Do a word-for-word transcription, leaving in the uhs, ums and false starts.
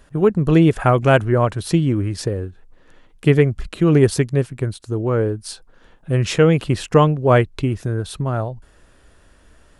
"You wouldn't believe how glad we are to see you," he said, giving peculiar significance to the words, and showing his strong white teeth in a smile.